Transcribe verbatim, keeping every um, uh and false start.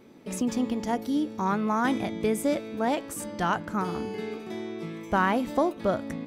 Lexington, Kentucky, online at visit lex dot com. Buy Folk Book,